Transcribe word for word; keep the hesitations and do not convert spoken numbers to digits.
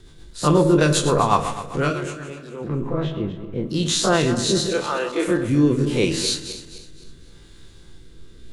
Some of the bets were off, but others remained an open question, and each side insisted on a different view of the case.